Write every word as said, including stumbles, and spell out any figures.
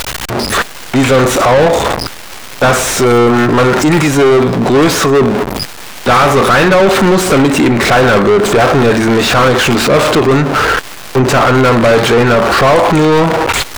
wie sonst auch, dass ähm, man in diese größere Blase reinlaufen muss, damit die eben kleiner wird. Wir hatten ja diese Mechanik schon des Öfteren, unter anderem bei Jaina Proudmoore,